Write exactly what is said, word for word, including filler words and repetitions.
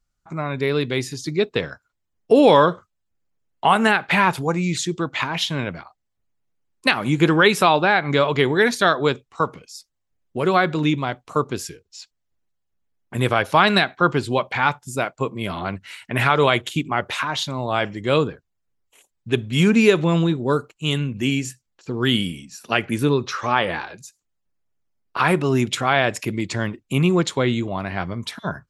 on a daily basis to get there? Or on that path, what are you super passionate about? Now, you could erase all that and go, okay, we're going to start with purpose. What do I believe my purpose is? And if I find that purpose, what path does that put me on? And how do I keep my passion alive to go there? The beauty of when we work in these threes, like these little triads, I believe triads can be turned any which way you want to have them turn.